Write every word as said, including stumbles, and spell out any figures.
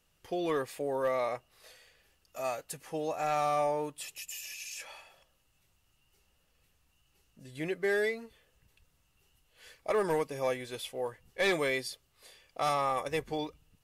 puller for uh, uh, to pull out the unit bearing. I don't remember what the hell I use this for. Anyways, uh, I think pull